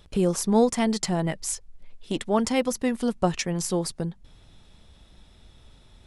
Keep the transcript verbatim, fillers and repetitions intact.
Peel small tender turnips. Heat one tablespoonful of butter in a saucepan.